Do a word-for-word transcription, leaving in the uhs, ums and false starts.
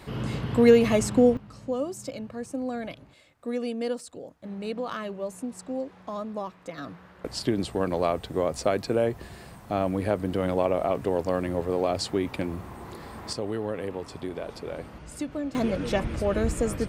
Greeley High School closed to in-person learning. Greeley Middle School and Mabel I. Wilson School on lockdown. Students weren't allowed to go outside today. Um, we have been doing a lot of outdoor learning over the last week, and so we weren't able to do that today. Superintendent Jeff Porter says the